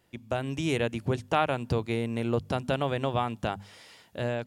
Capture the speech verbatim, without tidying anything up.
bandiera di quel Taranto che nell'ottantanove novanta eh,